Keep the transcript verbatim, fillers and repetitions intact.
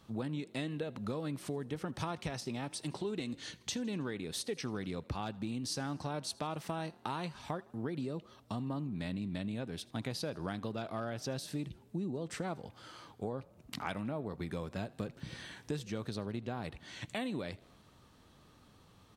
when you end up going for different podcasting apps, including TuneIn Radio, Stitcher Radio, Podbean, SoundCloud, Spotify, iHeartRadio, among many, many others. Like I said, wrangle that R S S feed, we will travel. Or, I don't know where we go with that, but this joke has already died. Anyway,